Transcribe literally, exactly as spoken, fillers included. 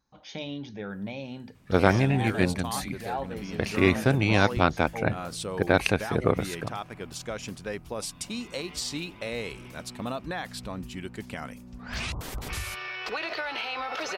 Roedd angen i ni fynd yn syth, felly eithon ni ar plant adre gyda'r llythyr o'r ysgol. Topic of discussion today plus T H C A. That's coming up next on Judica County. Whitaker and Hamer present